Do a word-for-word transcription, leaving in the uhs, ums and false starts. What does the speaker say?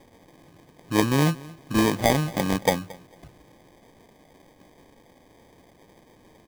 Lalu, dua hal Hamilton.